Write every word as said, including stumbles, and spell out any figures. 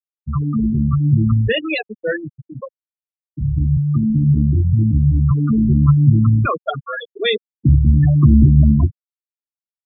Then we have the third book. No, stop right away.